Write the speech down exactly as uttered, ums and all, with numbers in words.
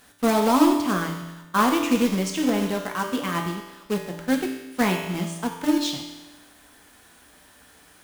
For a long time, Ida treated Mister Wendover at the Abbey with the perfect frankness of friendship.